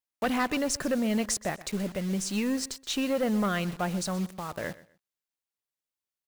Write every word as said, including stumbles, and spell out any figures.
What happiness could a man expect who had been misused, cheated, and mined by his own father?